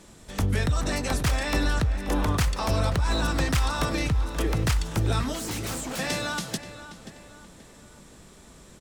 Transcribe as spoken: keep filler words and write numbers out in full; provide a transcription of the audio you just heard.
Ven, no tengas pena, ahora báilame, mami, la música suena.